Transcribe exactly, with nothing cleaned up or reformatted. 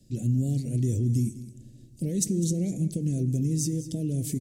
الأنوار اليهودي. رئيس الوزراء أنطونيو ألبانيزي قال في